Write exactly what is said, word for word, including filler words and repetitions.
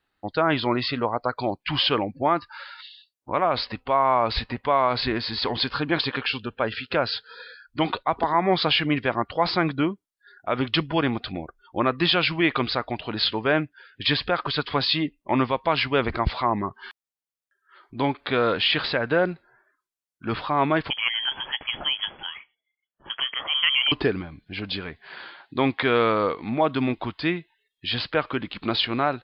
Ils ont laissé leur attaquant tout seul en pointe. Voilà, c'était pas, c'était pas, c'est, c'est, on sait très bien que c'est quelque chose de pas efficace. Donc apparemment, ça chemine vers un trois cinq deux avec Djebbour et Matmour. On a déjà joué comme ça contre les Slovènes. J'espère que cette fois-ci, on ne va pas jouer avec un frein à main. Donc, euh, Cheikh Saadane, le frein à main, il faut hôtel même, je dirais. Donc, euh, moi de mon côté, j'espère que l'équipe nationale